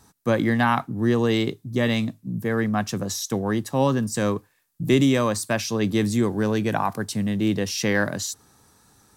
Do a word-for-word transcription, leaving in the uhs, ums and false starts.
but you're not really getting very much of a story told. And so video especially gives you a really good opportunity to share a